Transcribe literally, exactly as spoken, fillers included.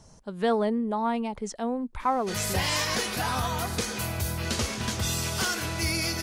a villain gnawing at his own powerlessness.